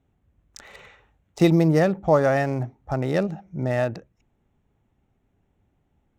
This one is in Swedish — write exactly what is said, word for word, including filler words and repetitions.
Till min hjälp har jag en panel med